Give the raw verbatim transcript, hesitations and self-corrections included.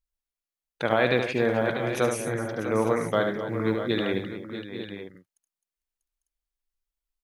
Drei der vier Rettungsinsassen verloren bei dem Unglück ihr Leben.